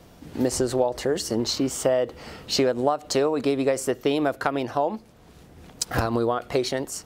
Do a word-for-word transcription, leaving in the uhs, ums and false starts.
Missus Walters, and she said she would love to. We gave you guys the theme of coming home. Um, we want patients